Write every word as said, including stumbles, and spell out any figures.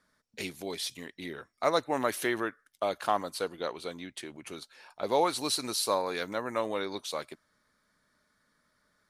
a voice in your ear. I like one of my favorite uh, comments I ever got was on YouTube, which was, I've always listened to Sully. I've never known what he looks like.